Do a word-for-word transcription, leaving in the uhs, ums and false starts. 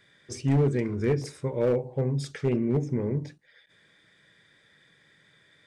Using this for our on-screen movement